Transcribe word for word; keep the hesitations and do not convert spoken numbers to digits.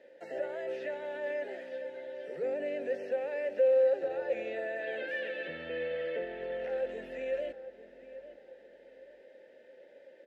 Sunshine, running beside the lion. I can feel it.